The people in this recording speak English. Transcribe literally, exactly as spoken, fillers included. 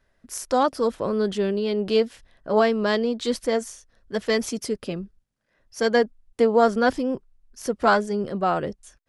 start off on the journey and gave away money just as the fancy took him, so that there was nothing surprising about it.